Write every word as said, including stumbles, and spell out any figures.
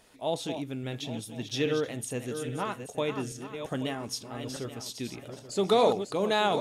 also even mentions the jitter and says it's not quite as pronounced on the Surface Studio. So go, go now!